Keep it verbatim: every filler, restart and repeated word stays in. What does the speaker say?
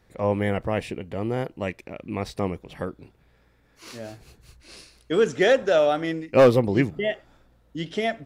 oh man, I probably shouldn't have done that. Like uh, my stomach was hurting. Yeah. It was good though. I mean, oh, it was unbelievable. You can't, you can't